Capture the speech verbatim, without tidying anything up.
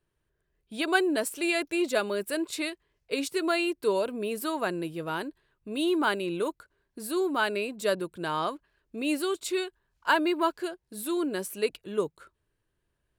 یِمن نسلِیٲتی جمٲژن چھِ اجتمٲعی طور میزو وننہٕ یِوان می معنی لُکھ زو معنی جدُک ناو میزو چھِ امہِ مۄکھٕ زو نسلٕکۍ لُکھ۔